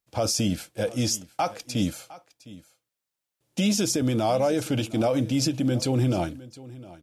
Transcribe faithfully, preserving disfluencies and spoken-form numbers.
passiv, er ist aktiv. Diese Seminarreihe führt dich genau in diese Dimension hinein.